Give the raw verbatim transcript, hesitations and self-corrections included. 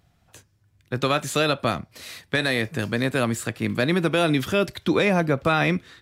לטובת ישראל הפעם, בין היתר, בין יתר המשחקים. ואני מדבר על נבחרת קטועי הגפיים